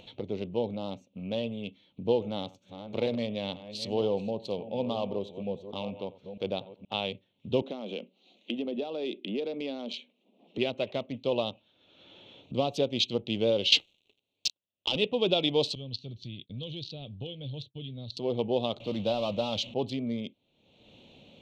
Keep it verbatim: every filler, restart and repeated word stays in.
Pretože Boh nás mení, Boh nás premenia svojou mocou. On má obrovskú moc a on to teda aj dokáže. Ideme ďalej. Jeremiáš, piata kapitola, dvadsiaty štvrtý verš. A nepovedali vo svojom srdci, nože sa bojme Hospodina svojho Boha, ktorý dáva dážď podzimný